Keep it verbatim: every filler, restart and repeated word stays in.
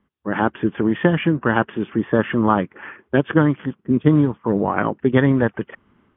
Perhaps it's a recession, perhaps it's recession-like. That's going to continue for a while, beginning that the